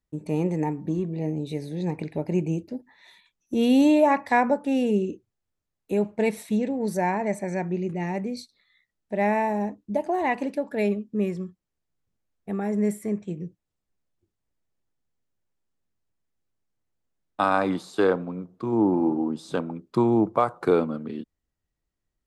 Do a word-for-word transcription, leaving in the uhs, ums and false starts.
entende? Na Bíblia, em Jesus, naquilo que eu acredito. E acaba que eu prefiro usar essas habilidades para declarar aquilo que eu creio mesmo. É mais nesse sentido. Ah, isso é muito, isso é muito bacana mesmo.